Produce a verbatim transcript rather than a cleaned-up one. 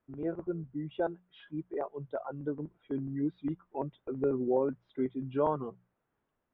In mehreren Büchern schrieb er unter anderem für Newsweek und The Wall Street Journal.